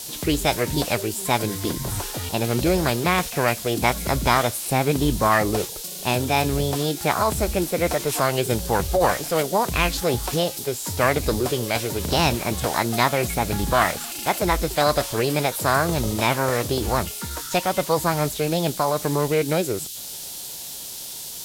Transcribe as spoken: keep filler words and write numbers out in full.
Each preset repeat every seven beats. And if I'm doing my math correctly, that's about a seventy bar loop. And then we need to also consider that the song is in four four, so it won't actually hit the start of the looping measures again until another seventy bars. That's enough to fill up a three minute song and never repeat once. Check out the full song on streaming and follow for more weird noises.